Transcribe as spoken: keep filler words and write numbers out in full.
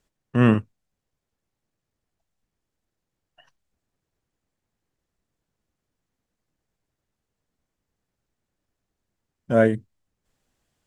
امم. اي.